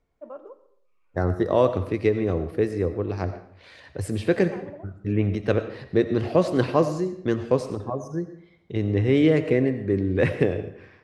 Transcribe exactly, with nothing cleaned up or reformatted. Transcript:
برضو. يعني في اه كان في كيمياء وفيزياء وكل حاجه، بس مش فاكر بتعملها. الانجليزي. طب من من حسن حظي، من حسن حظي ان هي كانت بال